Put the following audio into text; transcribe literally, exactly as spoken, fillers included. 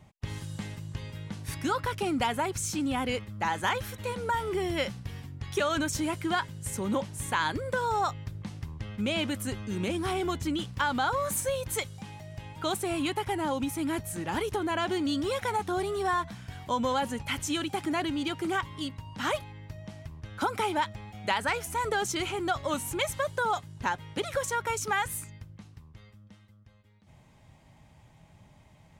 福岡県太宰府市にある太宰府天満宮。今日の主役はその参道。名物梅替え餅にあまおうスイーツ、個性豊かなお店がずらりと並ぶ賑やかな通りには、思わず立ち寄りたくなる魅力がいっぱい。今回は太宰府参道周辺のおすすめスポットをたっぷりご紹介します。